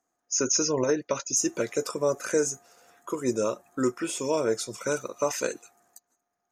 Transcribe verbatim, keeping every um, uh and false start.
Cette saison-là, il participe à quatre-vingt-treize corridas, le plus souvent avec son frère Rafael.